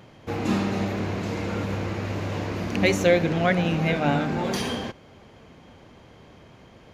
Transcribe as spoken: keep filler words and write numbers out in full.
Hi sir, good morning. Hi ma'am.